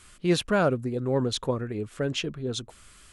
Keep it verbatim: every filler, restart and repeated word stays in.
He is proud of the enormous quantity of friendship he has acquired.